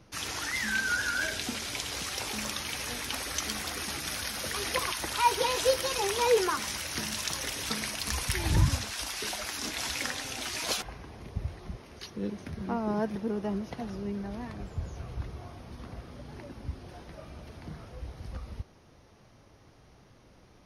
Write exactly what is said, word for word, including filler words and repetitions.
اه هاد البروده هنا شحال زوينه واعره.